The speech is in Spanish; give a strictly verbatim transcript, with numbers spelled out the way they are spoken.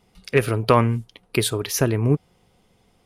El frontón, que sobresale mucho,